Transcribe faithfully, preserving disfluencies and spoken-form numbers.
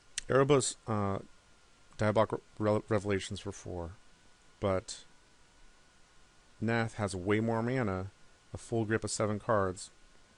Erebos uh, Diabolic Re Revelations for four, but Nath has way more mana, a full grip of seven cards,